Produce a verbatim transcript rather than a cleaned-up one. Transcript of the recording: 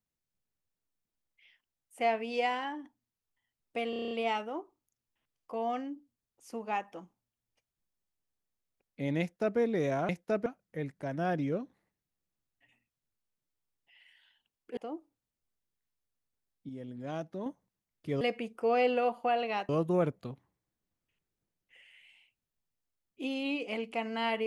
Se había peleado con su gato. En esta pelea, esta pelea, el canario y el gato quedó, le picó el ojo al gato. Todo tuerto. Y el canario